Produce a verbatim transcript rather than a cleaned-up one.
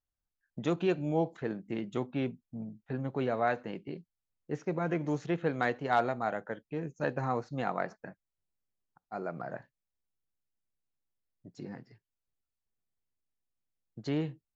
जो कि एक मूक फिल्म थी, जो कि फिल्म में कोई आवाज नहीं थी। इसके बाद एक दूसरी फिल्म आई थी आला मारा करके, शायद हाँ उसमें आवाज था। आला मारा। जी हाँ जी। जी